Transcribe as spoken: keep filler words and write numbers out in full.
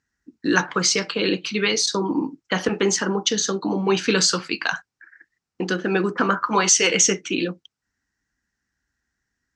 las poesías que él escribe son, te hacen pensar mucho, son como muy filosóficas. Entonces me gusta más como ese, ese estilo.